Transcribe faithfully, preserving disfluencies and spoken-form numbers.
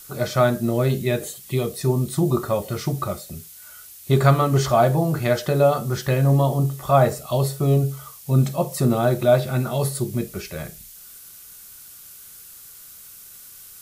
erscheint neu jetzt die Option Zugekaufter Schubkasten. Hier kann man Beschreibung, Hersteller, Bestellnummer und Preis ausfüllen und optional gleich einen Auszug mitbestellen.